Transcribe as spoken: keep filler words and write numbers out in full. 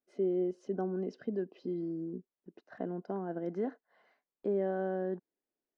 C'est c'est dans mon esprit depuis depuis très longtemps, à vrai dire et heu